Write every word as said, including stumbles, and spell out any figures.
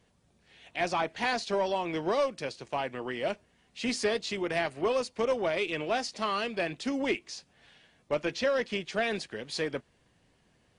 As I passed her along the road, testified Maria, she said she would have Willis put away in less time than two weeks. But the Cherokee transcripts say the